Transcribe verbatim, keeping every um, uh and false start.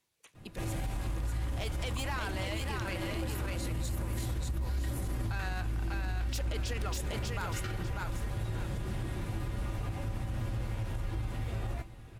I presenti. È, è virale, è virale, il rete che sto è geloso, è geloso, basta.